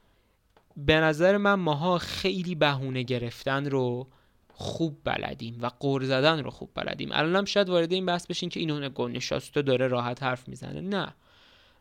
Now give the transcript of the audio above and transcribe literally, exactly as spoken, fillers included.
به نظر من ماها خیلی بهونه گرفتن رو خوب بلدیم و قور زدن رو خوب بلدیم. الانم شاید وارد این بحث بشین که این اون گل نشسته داره راحت حرف میزنه. نه،